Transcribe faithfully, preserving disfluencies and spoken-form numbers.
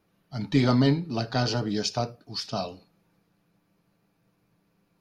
Antigament la casa havia estat hostal.